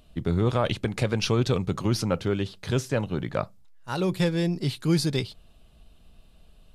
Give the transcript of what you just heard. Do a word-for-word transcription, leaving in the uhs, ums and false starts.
Liebe Hörer, ich bin Kevin Schulte und begrüße natürlich Christian Rüdiger. Hallo Kevin, ich grüße dich.